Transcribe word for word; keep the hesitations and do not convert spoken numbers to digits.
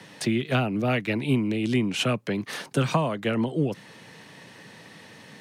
till järnvägen inne i Linköping där högar med åt